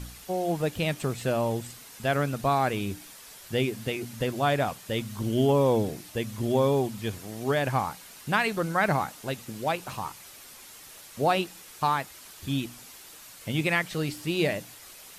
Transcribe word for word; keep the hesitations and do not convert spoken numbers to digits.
all the cancer cells that are in the body, they they they light up. They glow. They glow just red hot. Not even red hot, like white hot. White hot heat. And you can actually see it